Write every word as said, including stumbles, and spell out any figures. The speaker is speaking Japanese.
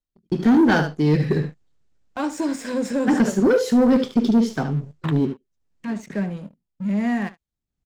いたんだっていう、あ、そうそうそうなんかそう。すごい衝撃的でした、本当に。確かに。ね